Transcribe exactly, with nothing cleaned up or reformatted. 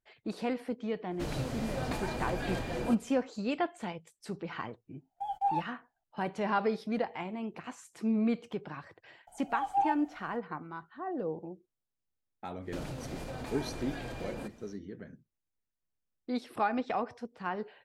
Ich helfe dir, deine Zukunft zu gestalten und sie auch jederzeit zu behalten. Ja, heute habe ich wieder einen Gast mitgebracht. Sebastian Thalhammer. Hallo. Hallo Angela. Grüß dich. Freut mich, dass ich hier bin. Ich freue mich auch total.